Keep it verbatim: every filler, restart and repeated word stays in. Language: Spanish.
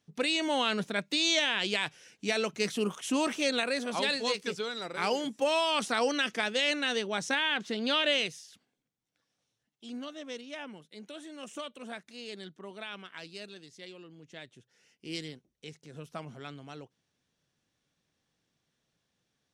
primo, a nuestra tía y a, y a lo que sur, surge en las redes sociales. A un post, de que, que se ve en las redes. A un post, a una cadena de WhatsApp, señores. Y no deberíamos. Entonces nosotros aquí en el programa, ayer le decía yo a los muchachos, miren, es que nosotros estamos hablando malo.